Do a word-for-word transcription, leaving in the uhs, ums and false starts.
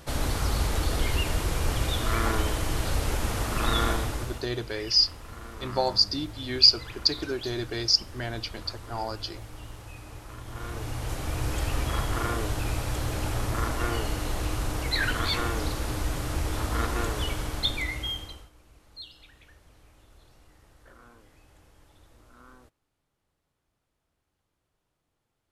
of a database involves deep use of particular database management technology.